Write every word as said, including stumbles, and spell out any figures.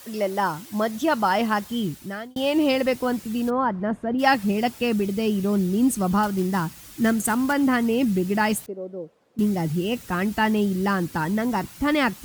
ಇಲ್ಲೆಲ್ಲ ಮಧ್ಯ ಬಾಯಿ ಹಾಕಿ ನಾನು ಏನು ಹೇಳಬೇಕು ಅಂತಿದ್ದೀನೋ ಅದನ್ನ ಸರಿಯಾಗಿ ಹೇಳಕ್ಕೆ ಬಿಡದೆ ಇರೋ ನಿನ್ನ ಸ್ವಭಾವದಿಂದ ನಮ್ಮ ಸಂಬಂಧನೇ ಬಿಗಡಾಯಿಸ್ತಿರೋದು ನಿಂಗೆ ಅದು ಹೇಗೆ ಕಾಣ್ತಾನೆ ಇಲ್ಲ ಅಂತ ನಂಗೆ ಅರ್ಥನೇ ಆಗ್ತಿಲ್ಲ.